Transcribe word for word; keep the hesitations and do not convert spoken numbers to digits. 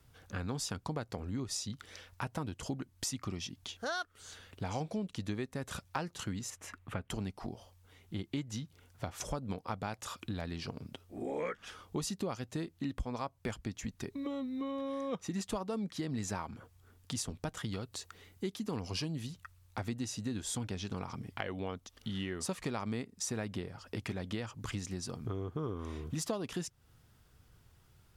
un ancien combattant lui aussi, atteint de troubles psychologiques. La rencontre qui devait être altruiste va tourner court, et Eddie va froidement abattre la légende. What? Aussitôt arrêté, il prendra perpétuité. Maman. C'est l'histoire d'hommes qui aiment les armes, qui sont patriotes et qui, dans leur jeune vie, avaient décidé de s'engager dans l'armée. I want you. Sauf que l'armée, c'est la guerre, et que la guerre brise les hommes. Uh-huh. L'histoire de Chris